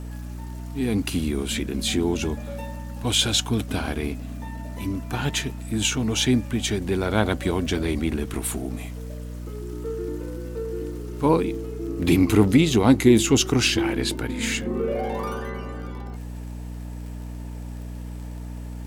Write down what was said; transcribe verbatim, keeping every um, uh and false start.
e anch'io, silenzioso, possa ascoltare in pace il suono semplice della rara pioggia dai mille profumi. Poi, d'improvviso, anche il suo scrosciare sparisce.